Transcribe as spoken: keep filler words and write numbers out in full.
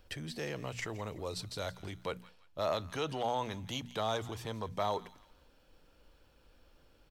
Tuesday, I'm not sure when it was exactly, but uh, a good long and deep dive with him about